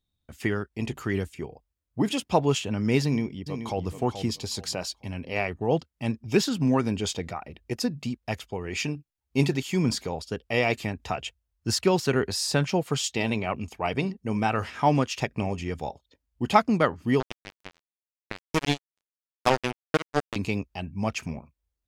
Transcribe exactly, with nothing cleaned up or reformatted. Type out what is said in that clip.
fear into creative fuel. We've just published an amazing new ebook called The Four Keys to Success in an A I World, and this is more than just a guide. It's a deep exploration into the human skills that A I can't touch, the skills that are essential for standing out and thriving, no matter how much technology evolves. We're talking about real thinking and much more.